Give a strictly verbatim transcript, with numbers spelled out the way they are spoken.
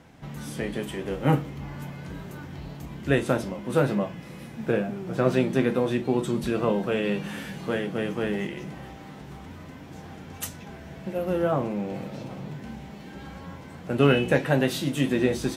所以就觉得嗯，累算什么？不算什么。对，我相信这个东西播出之后会会会会，应该会让很多人在看待戏剧这件事情